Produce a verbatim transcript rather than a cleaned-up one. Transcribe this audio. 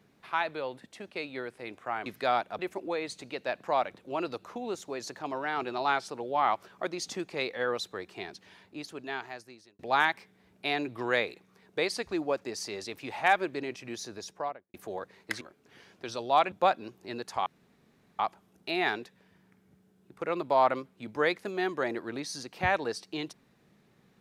high build two K urethane primer. You've got uh, different ways to get that product. One of the coolest ways to come around in the last little while are these two K Aerospray cans. Eastwood now has these in black and gray. Basically what this is, if you haven't been introduced to this product before, is there's a lot of button in the top, and you put it on the bottom, you break the membrane, it releases a catalyst into